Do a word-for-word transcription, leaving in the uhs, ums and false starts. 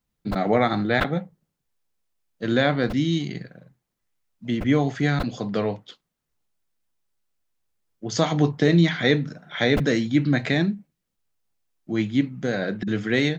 عبارة عن لعبة. اللعبة دي بيبيعوا فيها مخدرات، وصاحبه التاني هيبدأ هيبدأ يجيب مكان ويجيب دليفرية